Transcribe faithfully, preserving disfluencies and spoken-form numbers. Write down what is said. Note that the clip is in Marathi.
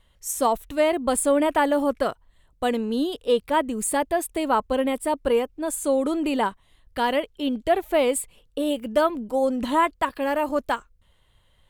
सॉफ्टवेअर बसवण्यात आलं होतं, पण मी एका दिवसातच ते वापरण्याचा प्रयत्न सोडून दिला कारण इंटरफेस एकदम गोंधळात टाकणारा होता.